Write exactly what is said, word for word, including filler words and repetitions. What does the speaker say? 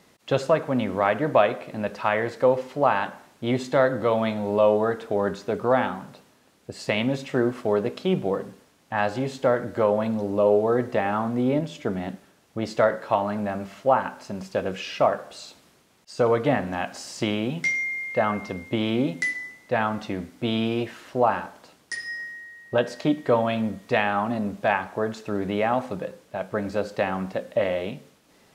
Just like when you ride your bike and the tires go flat, you start going lower towards the ground. The same is true for the keyboard. As you start going lower down the instrument, we start calling them flats instead of sharps. So again, that's C, down to B, down to B flat. Let's keep going down and backwards through the alphabet. That brings us down to A.